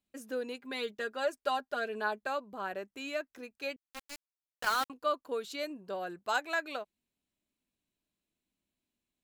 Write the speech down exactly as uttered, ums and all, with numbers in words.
M S धोनीक मेळटकच तो तरणाटो भारतीय क्रिकेट प्रेमी सामको खोशयेन धोलपाक लागलो.